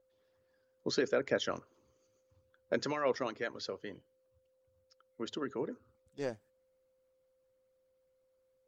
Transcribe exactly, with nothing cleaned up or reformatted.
We'll see if that'll catch on. And tomorrow I'll try and count myself in. Are we still recording? Yeah.